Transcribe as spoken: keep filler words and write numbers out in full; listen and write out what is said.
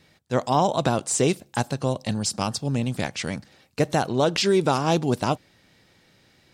They're all about safe, ethical, and responsible manufacturing. Get that luxury vibe without...